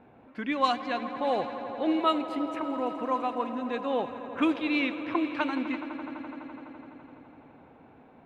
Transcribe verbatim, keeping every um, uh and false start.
두려워하지 않고 엉망진창으로 걸어가고 있는데도 그 길이 평탄한 길,